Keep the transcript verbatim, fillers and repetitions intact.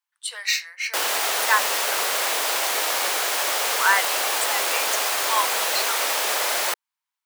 确实是很有价值的。谷爱凌在北京的报名上